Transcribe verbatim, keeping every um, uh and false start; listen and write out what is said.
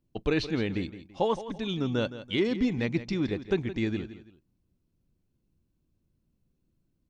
ഓപ്പറേഷന് വേണ്ടി ഹോസ്പിറ്റലിൽ നിന്ന് എ ബി നെഗറ്റീവ് രക്തം കിട്ടിയതിൽ